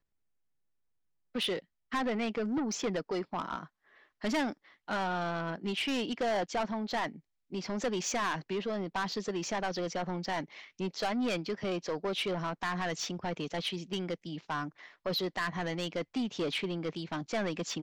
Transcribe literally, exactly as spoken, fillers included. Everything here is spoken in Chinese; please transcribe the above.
不是，它的那个路线的规划啊，好像呃，你去一个交通站，你从这里下，比如说你巴士这里下到这个交通站，你转眼就可以走过去，然后搭它的轻快铁再去另一个地方，或是搭它的那个地铁去另一个地方，这样的一个情